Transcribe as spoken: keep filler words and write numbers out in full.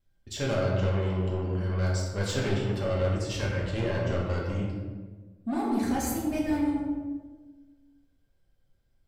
چرا انجام این امور مهم است و چه رژیم آنالیز شبکه‌ای انجام دادید؟ ما می‌خواستیم بدانیم